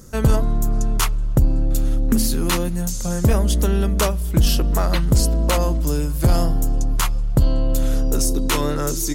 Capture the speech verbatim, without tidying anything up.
Мы сегодня поймем, что любовь лишь обман. Мы с тобой плывем, с тобой навсегда.